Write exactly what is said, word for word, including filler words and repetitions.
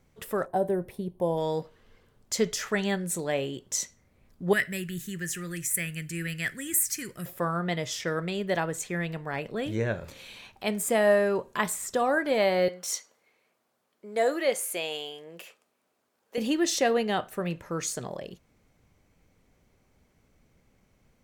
for other people to translate what maybe he was really saying and doing, at least to affirm and assure me that I was hearing him rightly. Yeah. And so I started noticing that he was showing up for me personally.